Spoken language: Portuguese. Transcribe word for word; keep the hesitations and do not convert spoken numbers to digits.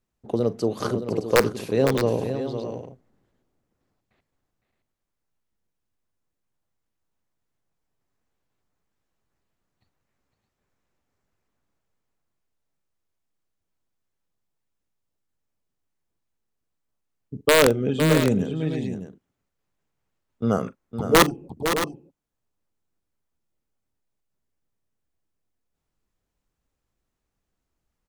coisa no teu repertório de filmes ou... ou- Olha, mas imagina, imagina. Não, não.